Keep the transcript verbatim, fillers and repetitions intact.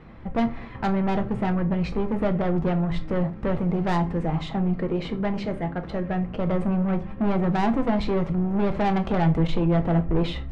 ami már a közelmúltban is létezett, de ugye most történt egy változás a működésükben, és ezzel kapcsolatban kérdezném, hogy mi ez a változás, illetve miért van ennek jelentősége a település